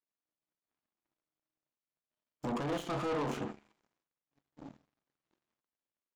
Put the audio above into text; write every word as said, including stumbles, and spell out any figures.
Ну, конечно, хороший.